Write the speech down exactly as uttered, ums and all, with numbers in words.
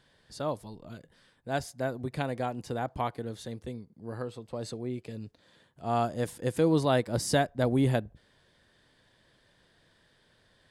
self. I, that's that we kind of got into that pocket of same thing, rehearsal twice a week. And uh, if if it was like a set that we had